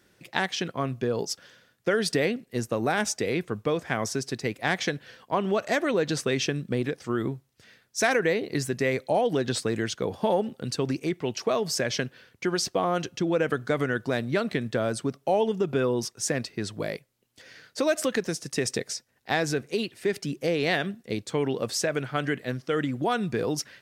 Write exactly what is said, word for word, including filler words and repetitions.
action on bills. Thursday is the last day for both houses to take action on whatever legislation made it through. Saturday is the day all legislators go home until the April twelfth session to respond to whatever Governor Glenn Youngkin does with all of the bills sent his way. So let's look at the statistics. As of eight fifty a.m., a total of seven hundred thirty-one bills